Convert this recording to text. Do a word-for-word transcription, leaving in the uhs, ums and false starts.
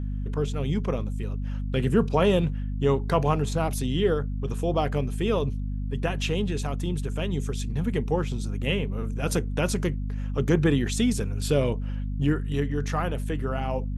the personnel you put on the field. Like if you're playing, you know, a couple hundred snaps a year with a fullback on the field, like that changes how teams defend you for significant portions of the game. That's a that's a good a good bit of your season. And so you're you're trying to figure out